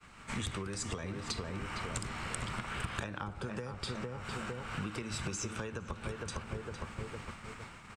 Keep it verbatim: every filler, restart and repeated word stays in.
storage client, client, and after and that, after that we can specify the bucket.